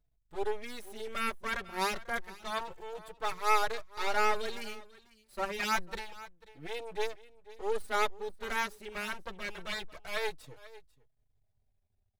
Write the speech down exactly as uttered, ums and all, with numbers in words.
पूर्वी सीमा पर भारतक कम ऊँच पहाड़ अरावली, सह्याद्री, विंध्य ओ सापुतरा सीमांत बनबैत अछि।